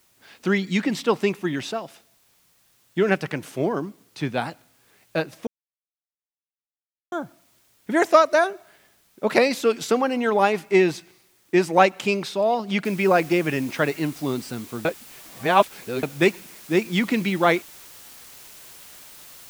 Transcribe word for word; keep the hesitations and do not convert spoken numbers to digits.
Three, you can still think for yourself. You don't have to conform to that. Uh, four, have you ever thought that? Okay, so someone in your life is is like King Saul. You can be like David and try to influence them for. They, they, you can be right.